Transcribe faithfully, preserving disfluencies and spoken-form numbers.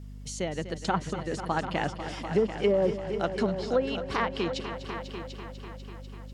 said at the top of this podcast, this is a complete package.